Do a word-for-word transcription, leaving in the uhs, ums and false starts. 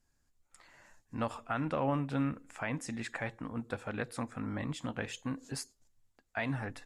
Noch andauernden Feindseligkeiten und der Verletzung von Menschenrechten ist Einhalt